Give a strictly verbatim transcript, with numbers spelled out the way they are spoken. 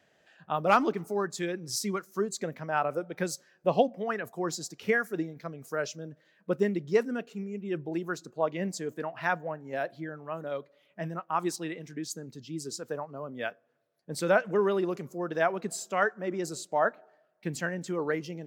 Uh, but I'm looking forward to it and to see what fruit's going to come out of it, because the whole point, of course, is to care for the incoming freshmen, but then to give them a community of believers to plug into if they don't have one yet here in Roanoke, and then obviously to introduce them to Jesus if they don't know him yet. And so that we're really looking forward to that. What could start maybe as a spark can turn into a raging and